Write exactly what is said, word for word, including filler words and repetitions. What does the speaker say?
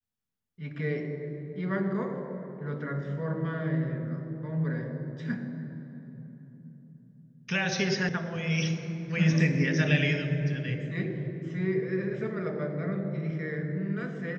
y que Ivankov lo transforma en hombre. Claro, sí, esa está muy, muy extendida, esa la he leído mucho de... Sí, sí, e- eso me lo mandaron y dije, no sé